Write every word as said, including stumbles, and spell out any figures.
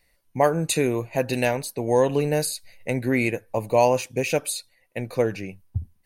Martin too had denounced the worldliness and greed of Gaulish bishops and clergy.